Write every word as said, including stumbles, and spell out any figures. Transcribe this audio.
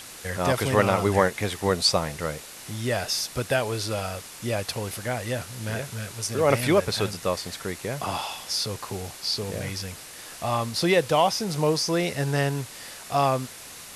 Because oh, we're not, not we weren't, because we weren't signed, right? Yes, but that was, uh, yeah, I totally forgot. Yeah, Matt, yeah. Matt was in. We were on a few episodes of Dawson's Creek, yeah. Oh, so cool, so yeah. amazing. Um, so yeah, Dawson's mostly, and then um,